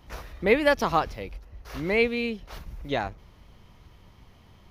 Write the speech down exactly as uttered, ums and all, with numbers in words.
Maybe that's a hot take. Maybe, yeah.